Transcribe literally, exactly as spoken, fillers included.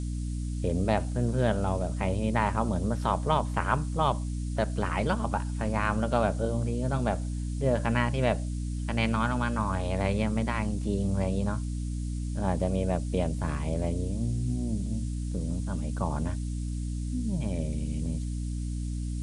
เห็นแบบเพื่อนๆเราแบบใครที่ได้เขาเหมือนมาสอบรอบสามรอบแบบหลายรอบอะพยายามแล้วก็แบบเออบางทีก็ต้องแบบเลือกคณะที่แบบคะแนนน้อยลงมาหน่อยอะไรเงี้ยไม่ได้จริงๆอะไรอย่างนี้เนาะอาจจะมีแบบเปลี่ยนสายอะไรอย่างนี้ถึงสมัยก่อนนะ